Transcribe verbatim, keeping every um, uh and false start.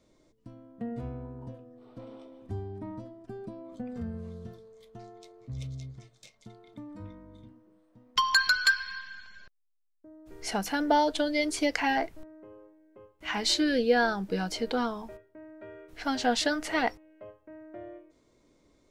小餐包中间切开，还是一样，不要切断哦。放上生菜，